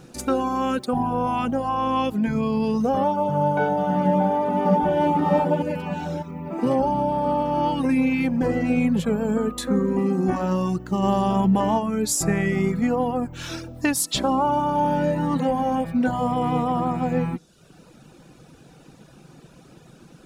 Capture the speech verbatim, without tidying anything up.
the dawn of new life. Lowly manger to welcome our Savior, this child of night.